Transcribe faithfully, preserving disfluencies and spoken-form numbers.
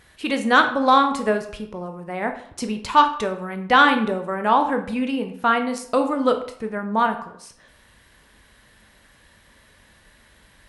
She does not belong to those people over there, to be talked over and dined over, and all her beauty and fineness overlooked through their monocles.